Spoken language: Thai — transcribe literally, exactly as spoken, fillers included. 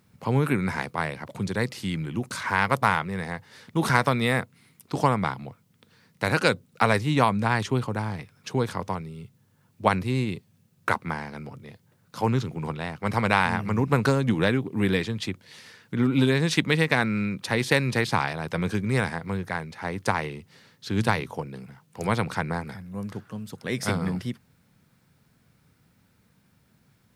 พอเมื่อวิกฤตมันหายไปครับคุณจะได้ทีมหรือลูกค้าก็ตามเนี่ยนะฮะลูกค้าตอนนี้ทุกคนลำบากหมดแต่ถ้าเกิดอะไรที่ยอมได้ช่วยเขาได้ช่วยเขาตอนนี้วันที่กลับมากันหมดเนี่ยเขานึกถึงคุณคนแรกมันธรรมดาฮะมนุษย์มันก็อยู่ได้ด้วย relationship relationship ไม่ใช่การใช้เส้นใช้สายอะไรแต่มันคือนี่แหละฮะมันคือการใช้ใจซื้อใจอีกคนหนึ่งนะผมว่าสำคัญมากนะร่วมทุกข์ร่วมสุขและอีกสิ่งหนึ่งที่